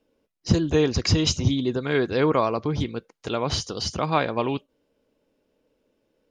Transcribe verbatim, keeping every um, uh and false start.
Sel teel saaks Eesti hiilida mööda euroala põhimõtetele vastavast raha- ja valuut-